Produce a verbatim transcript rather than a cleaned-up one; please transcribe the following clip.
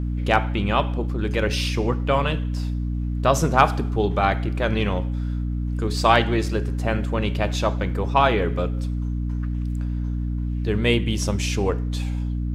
gapping up, hopefully get a short on it. Doesn't have to pull back, it can, you know, go sideways, let the ten twenty catch up and go higher, but there may be some short